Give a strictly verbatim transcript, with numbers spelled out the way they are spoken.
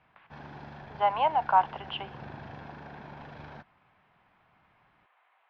Замена картриджей.